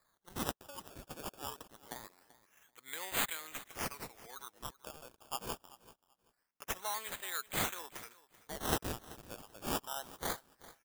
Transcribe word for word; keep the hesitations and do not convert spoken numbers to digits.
The millstones of the social order work. But so long as they are children,